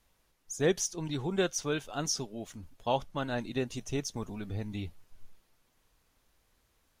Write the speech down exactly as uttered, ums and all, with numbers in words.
Selbst um die hundertzwölf anzurufen, braucht man ein Identitätsmodul im Handy.